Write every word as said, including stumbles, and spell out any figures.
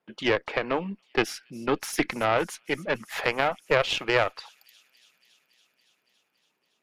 die Erkennung des Nutzsignals im Empfänger erschwert.